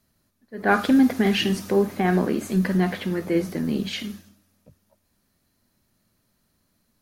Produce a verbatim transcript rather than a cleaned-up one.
The document mentions both families in connection with this donation.